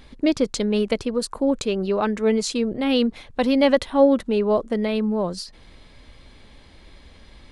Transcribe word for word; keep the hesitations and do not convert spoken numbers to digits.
admitted to me that he was courting you under an assumed name, but he never told me what the name was.